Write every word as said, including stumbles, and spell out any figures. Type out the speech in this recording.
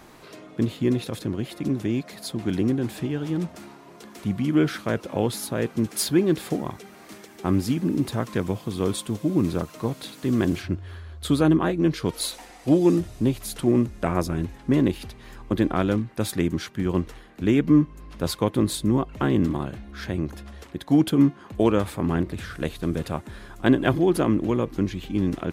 Bin ich hier nicht auf dem richtigen Weg zu gelingenden Ferien? Die Bibel schreibt Auszeiten zwingend vor. Am siebenten Tag der Woche sollst du ruhen, sagt Gott dem Menschen, zu seinem eigenen Schutz. Ruhen, nichts tun, da sein, mehr nicht. Und in allem das Leben spüren. Leben, das Gott uns nur einmal schenkt. Mit gutem oder vermeintlich schlechtem Wetter. Einen erholsamen Urlaub wünsche ich Ihnen als